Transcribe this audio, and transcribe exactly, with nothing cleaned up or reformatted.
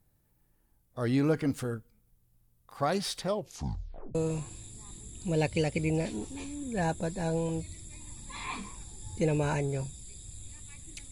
Are you looking for Christ help? Uh, malaki-laki din na dapat ang tinamaan nyo.